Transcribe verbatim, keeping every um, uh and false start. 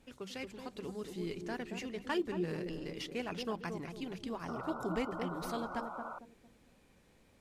كل شيء باش نحط الامور في اطار باش نمشيو لقلب الاشكال على شنو قاعدين نحكيو نحكيو على العقوبات المسلطه